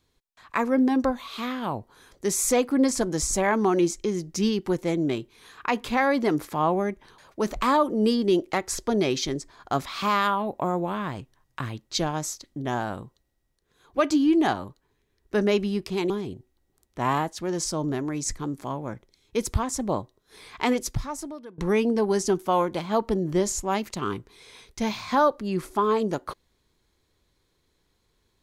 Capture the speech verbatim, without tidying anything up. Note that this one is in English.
I remember how. The sacredness of the ceremonies is deep within me. I carry them forward without needing explanations of how or why. I just know. What do you know? But maybe you can't explain. That's where the soul memories come forward. It's possible. And it's possible to bring the wisdom forward to help in this lifetime, to help you find the